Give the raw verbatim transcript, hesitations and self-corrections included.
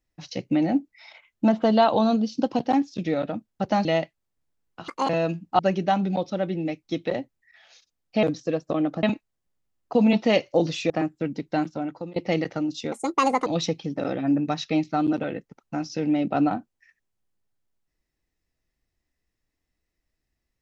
çekmenin. Mesela onun dışında patent sürüyorum. Patentle e, ada giden bir motora binmek gibi. Hem bir süre sonra patent, hem komünite oluşuyor patent sürdükten sonra. Komüniteyle tanışıyorsun. Ben de zaten o şekilde öğrendim. Başka insanlar öğretti patent sürmeyi bana.